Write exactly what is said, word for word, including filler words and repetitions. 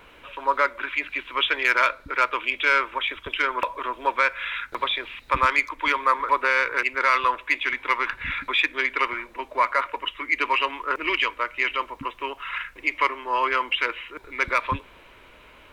Wspomaga Gryfińskie Stowarzyszenie Ratownicze. Właśnie skończyłem rozmowę właśnie z panami. Kupują nam wodę mineralną w pięciolitrowych bo siedmiolitrowych bokłakach po prostu i dowożą ludziom, tak? Jeżdżą po prostu, informują przez megafon.